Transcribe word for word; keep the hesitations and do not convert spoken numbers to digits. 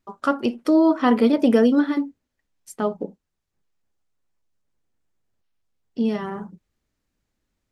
Cup itu harganya tiga puluh lima-an, setauku. Iya,